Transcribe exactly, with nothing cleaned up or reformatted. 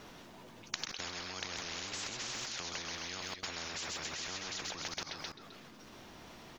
La memoria de Isis sobrevivió a la desaparición de su culto.